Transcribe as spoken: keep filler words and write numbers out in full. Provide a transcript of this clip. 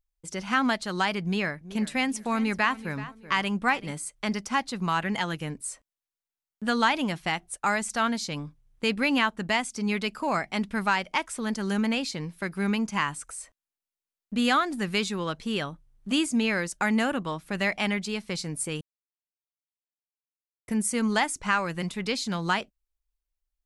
at how much a lighted mirror can transform your bathroom, adding brightness and a touch of modern elegance. The lighting effects are astonishing. They bring out the best in your decor and provide excellent illumination for grooming tasks. Beyond the visual appeal, these mirrors are notable for their energy efficiency. Consume less power than traditional light